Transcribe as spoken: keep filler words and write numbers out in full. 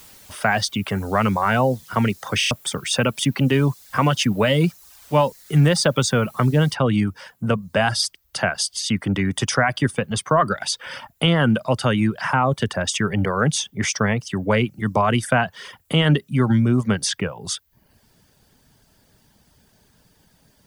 fast you can run a mile, how many push-ups or sit-ups you can do, how much you weigh. Well, in this episode, I'm going to tell you the best tests you can do to track your fitness progress. And I'll tell you how to test your endurance, your strength, your weight, your body fat, and your movement skills.